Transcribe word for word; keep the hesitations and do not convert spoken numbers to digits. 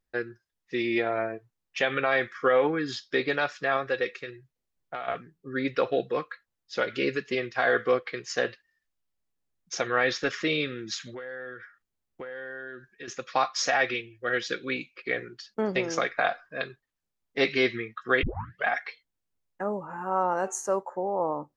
the uh, Gemini Pro is big enough now that it can um, read the whole book. So I gave it the entire book and said, summarize the themes, where where is the plot sagging, where is it weak, and mm-hmm. things like that. And it gave me great feedback. Oh, wow, that's so cool.